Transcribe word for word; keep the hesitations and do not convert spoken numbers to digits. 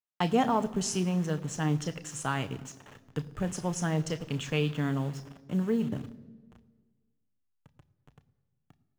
I get all the proceedings of the scientific societies, the principal scientific and trade journals, and read them.